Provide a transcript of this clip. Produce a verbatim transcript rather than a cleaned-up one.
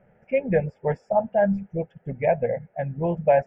Kingdoms were sometimes grouped together and ruled by a